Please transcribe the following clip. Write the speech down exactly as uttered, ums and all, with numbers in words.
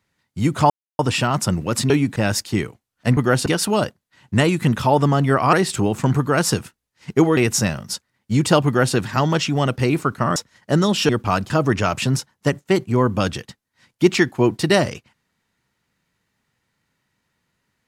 You call the shots on what's in your UCAS queue. And Progressive, guess what? Now you can call them on your Auto tool from Progressive. It works. It sounds. You tell Progressive how much you want to pay for cars, and they'll show your pod coverage options that fit your budget. Get your quote today.